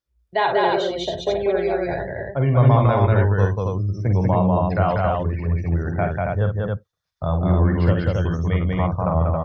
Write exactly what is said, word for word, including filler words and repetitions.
that relationship when you were younger? I mean, my mom and I were very close. It was a single mom, mom, child, child situation. We were attached. Yep, yep. Um, we were each other's main confidant.